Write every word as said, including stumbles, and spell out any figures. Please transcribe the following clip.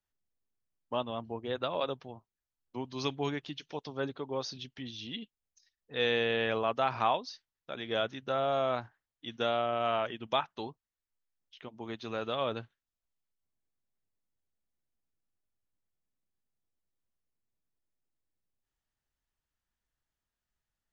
Mano, o hambúrguer é da hora, pô. Do- dos hambúrguer aqui de Porto Velho que eu gosto de pedir é lá da House, tá ligado? E da e da e do Bartô. Acho que o hambúrguer de lá é da hora.